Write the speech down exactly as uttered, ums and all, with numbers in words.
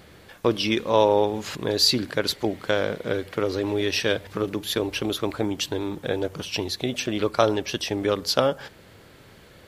Chodzi o Silker, spółkę, która zajmuje się produkcją, przemysłem chemicznym na Kostrzyńskiej, czyli lokalny przedsiębiorca.